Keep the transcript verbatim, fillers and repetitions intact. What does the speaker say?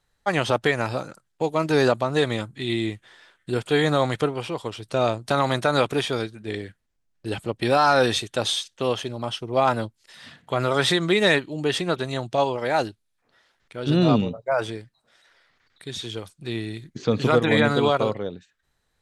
Años apenas, a- poco antes de la pandemia, y lo estoy viendo con mis propios ojos. Está, están aumentando los precios de, de- de las propiedades y está s- todo siendo más urbano. Cuando recién vine, un vecino tenía un pavo real, que a veces andaba por Mm, la calle, qué sé yo. Y son yo súper antes vivía en un bonitos los lugar, pavos reales.